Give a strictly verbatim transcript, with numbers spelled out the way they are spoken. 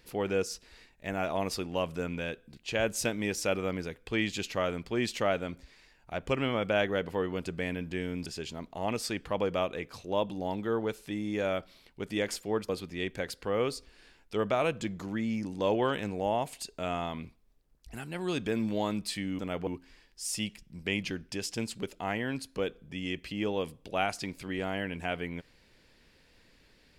for this. And I honestly love them. That Chad sent me a set of them. He's like, please just try them. Please try them. I put them in my bag right before we went to Bandon Dunes decision. I'm honestly probably about a club longer with the uh, with the X-Forge as with the Apex Pros. They're about a degree lower in loft. Um, and I've never really been one to than I will seek major distance with irons, but the appeal of blasting three iron and having